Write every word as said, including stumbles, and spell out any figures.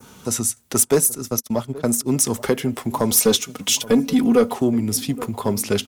dass es das Beste ist, was du machen kannst, uns auf patreon punkt com slash stupid twenty oder co dash fi punkt com slash